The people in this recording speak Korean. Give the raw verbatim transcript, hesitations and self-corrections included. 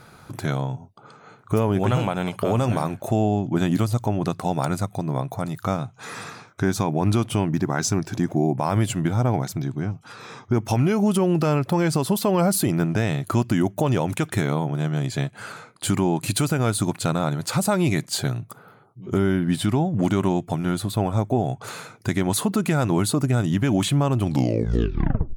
못해요. 그러다 보니까 워낙 많으니까 워낙 네. 많고 왜냐 이런 사건보다 더 많은 사건도 많고 하니까 그래서 먼저 좀 미리 말씀을 드리고 마음의 준비를 하라고 말씀드리고요. 법률구조공단을 통해서 소송을 할 수 있는데 그것도 요건이 엄격해요. 뭐냐면 이제 주로 기초생활수급자나 아니면 차상위 계층 을 위주로 무료로 법률 소송을 하고 되게 뭐 소득이 한 월 소득이 한 이백오십만 원 정도